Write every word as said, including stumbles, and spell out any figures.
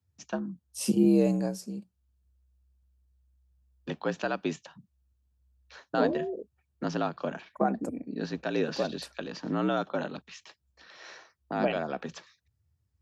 ¿Lista? Sí, venga, sí. Le cuesta la pista. No, mentira. Uh, no se la va a cobrar. ¿Cuánto? Yo soy calidoso, ¿Cuánto? yo soy calidoso. No le va a cobrar la pista. No le va bueno. a cobrar la pista.